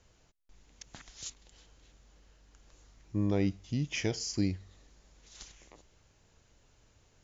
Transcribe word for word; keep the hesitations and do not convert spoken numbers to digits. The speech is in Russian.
найти часы